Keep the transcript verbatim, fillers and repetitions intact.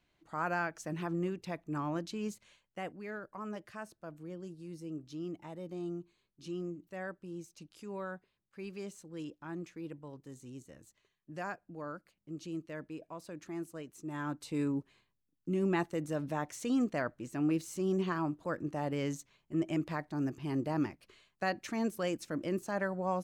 products and have new technologies that we're on the cusp of really using gene editing, gene therapies to cure previously untreatable diseases. That work in gene therapy also translates now to new methods of vaccine therapies, and we've seen how important that is in the impact on the pandemic. That translates from inside our walls